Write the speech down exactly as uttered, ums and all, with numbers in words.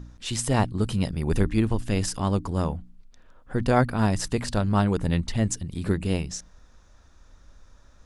She sat looking at me with her beautiful face all aglow, her dark eyes fixed on mine with an intense and eager gaze.